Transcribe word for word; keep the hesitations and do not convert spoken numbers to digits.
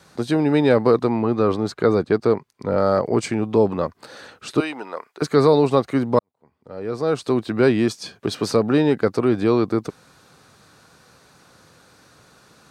Но, тем не менее, об этом мы должны сказать. Это э, очень удобно. Что именно? Ты сказал, нужно открыть банку. Я знаю, что у тебя есть приспособление, которое делает это